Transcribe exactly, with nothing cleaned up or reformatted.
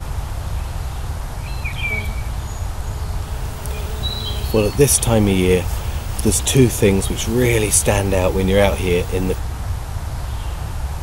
Well, at this time of year, there's two things which really stand out when you're out here in the